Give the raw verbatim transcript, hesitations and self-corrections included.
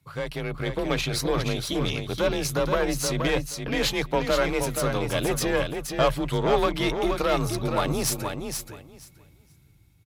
Хакеры при помощи сложной химии пытались добавить себе лишних полтора месяца долголетия, а футурологи и трансгуманисты